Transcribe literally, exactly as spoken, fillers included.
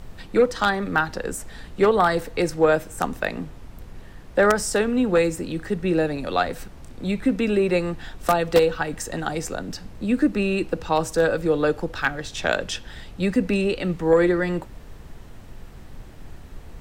Your time matters. Your life is worth something. There are so many ways that you could be living your life. You could be leading five-day hikes in Iceland. You could be the pastor of your local parish church. You could be embroidering